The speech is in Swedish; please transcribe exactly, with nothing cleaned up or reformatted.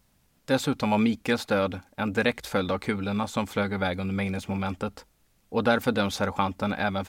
Dessutom var Mikaels död en direkt följd av kulorna som flög iväg under mängningsmomentet och därför döms sergeanten även